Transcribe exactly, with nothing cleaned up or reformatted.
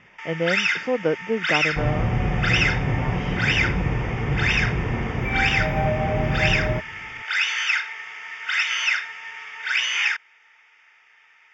And then so the this gardener